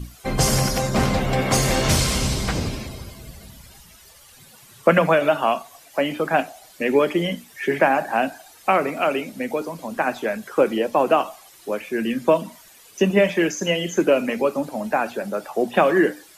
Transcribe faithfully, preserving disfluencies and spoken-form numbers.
观众朋友们好，欢迎收看美国之音时事大家谈二零二零美国总统大选特别报道，我是林峰。今天是四年一次的美国总统大选的投票日，